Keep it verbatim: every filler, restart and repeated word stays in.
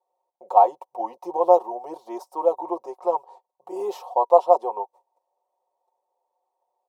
Guide বইতে বলা রোমের রেস্তোরাঁগুলো দেখলাম বেশ হতাশাজনক।